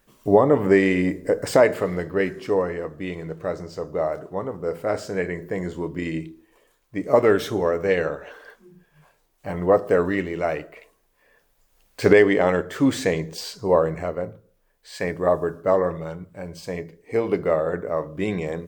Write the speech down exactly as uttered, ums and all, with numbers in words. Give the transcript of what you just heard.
One of the, aside from the great joy of being in the presence of God, one of the fascinating things will be the others who are there and what they're really like. Today we honor two saints who are in heaven, Saint Robert Bellarmine and Saint Hildegard of Bingen.